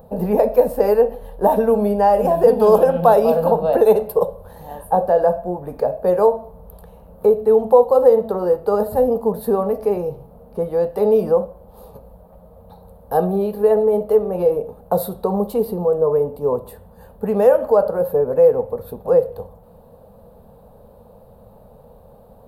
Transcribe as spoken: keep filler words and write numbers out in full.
Tendría que hacer las luminarias de todo el país completo, hasta las públicas. Pero este, un poco dentro de todas esas incursiones que, que yo he tenido, a mí realmente me asustó muchísimo el noventa y ocho. Primero el cuatro de febrero, por supuesto.